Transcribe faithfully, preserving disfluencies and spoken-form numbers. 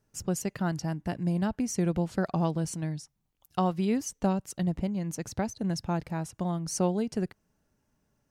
explicit content that may not be suitable for all listeners. All views, thoughts, and opinions expressed in this podcast belong solely to the